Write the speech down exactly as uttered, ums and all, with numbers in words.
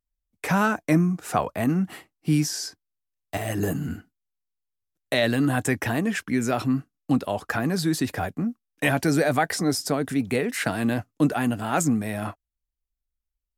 K M V N hieß Alan. Alan hatte keine Spielsachen und auch keine Süßigkeiten. Er hatte so erwachsenes Zeug wie Geldscheine und ein Rasenmäher.